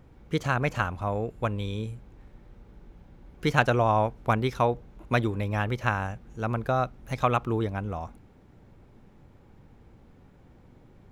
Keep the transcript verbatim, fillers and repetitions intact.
พิธาไม่ถามเขาวันนี้พิธาจะรอวันที่เขามาอยู่ในงานพิธาแล้วมันก็ให้เขารับรู้อย่างนั้นหรอ